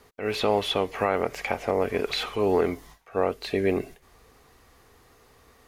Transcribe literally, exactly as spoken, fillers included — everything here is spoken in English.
There is also a private Catholic school in Protivin.